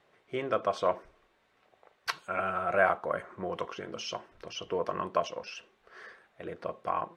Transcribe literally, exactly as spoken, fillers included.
hintataso ää, reagoi muutoksiin tuossa tuotannon tasossa. Eli tota,